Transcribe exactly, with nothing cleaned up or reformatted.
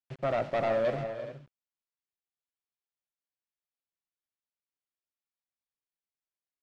para, para ver.